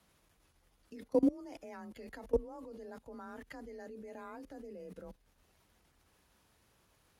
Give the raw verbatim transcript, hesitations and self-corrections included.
Il comune è anche il capoluogo della comarca della Ribera Alta del Ebro.